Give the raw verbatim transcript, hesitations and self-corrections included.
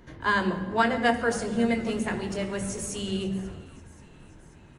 Um, one of the first in human things that we did was to see